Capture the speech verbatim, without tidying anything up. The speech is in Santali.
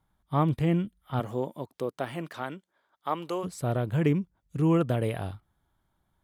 ᱟᱢ ᱴᱷᱮᱱ ᱟᱨᱦᱚᱸ ᱚᱠᱛᱚ ᱛᱟᱦᱮᱱ ᱠᱷᱟᱱ ᱟᱢ ᱫᱚ ᱥᱟᱨᱟ ᱜᱷᱟᱹᱲᱤᱢ ᱨᱩᱣᱟᱹᱲ ᱫᱟᱲᱮᱭᱟᱜᱼᱟ ᱾